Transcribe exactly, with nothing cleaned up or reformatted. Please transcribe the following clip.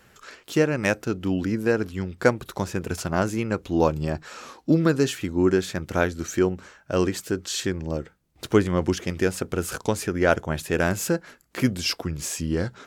que era neta do líder de um campo de concentração nazi na Polónia, uma das figuras centrais do filme A Lista de Schindler. Depois de uma busca intensa para se reconciliar com esta herança, que desconhecia,